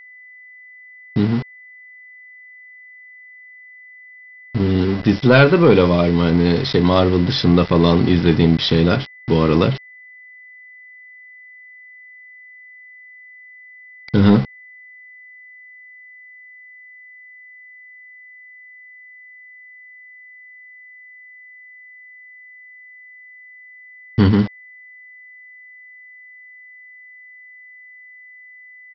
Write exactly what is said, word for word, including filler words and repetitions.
Hı hı. Hmm, dizilerde böyle var mı? Hani şey Marvel dışında falan izlediğim bir şeyler bu aralar. Hı hı. Hı hı.